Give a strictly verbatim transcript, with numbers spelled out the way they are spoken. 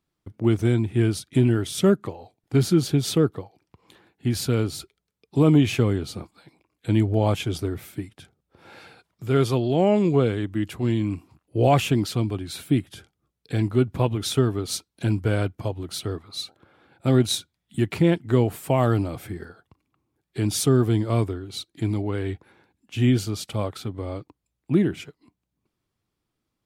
within his inner circle. This is his circle. He says, let me show you something. And he washes their feet. There's a long way between washing somebody's feet and good public service and bad public service. In other words, you can't go far enough here in serving others in the way Jesus talks about leadership.